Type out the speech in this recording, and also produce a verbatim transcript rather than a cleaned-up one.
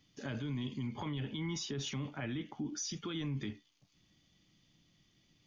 a donné une première initiation à l'éco-citoyenneté.